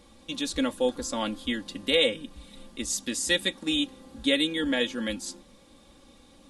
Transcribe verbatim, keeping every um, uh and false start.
What I'm just going to focus on here today is specifically getting your measurements